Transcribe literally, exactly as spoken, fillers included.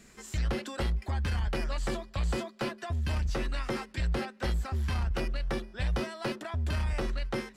cintura quadrada. Eu sou, eu sou cada forte na pedrada safada. Leva ela pra praia,